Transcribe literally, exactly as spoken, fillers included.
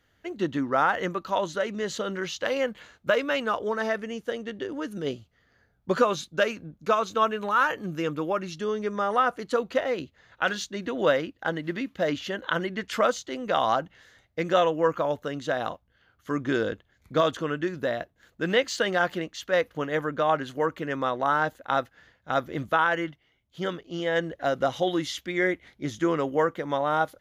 to do right, and because they misunderstand, they may not want to have anything to do with me because they God's not enlightened them to what he's doing in my life. It's okay. I just need to wait. I need to be patient. I need to trust in God, and God will work all things out for good. God's going to do that. The next thing I can expect whenever God is working in my life, I've I've invited him in. Uh, the Holy Spirit is doing a work in my life.